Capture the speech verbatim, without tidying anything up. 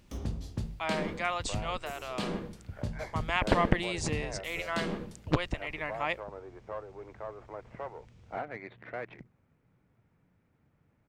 I gotta let you know that uh, my map properties is eighty-nine width and eighty-nine height. I think it's tragic.